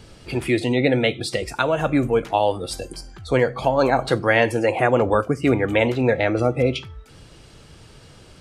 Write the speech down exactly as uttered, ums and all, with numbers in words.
confused and you're going to make mistakes. I want to help you avoid all of those things. So when you're calling out to brands and saying, hey, I want to work with you, and you're managing their Amazon page,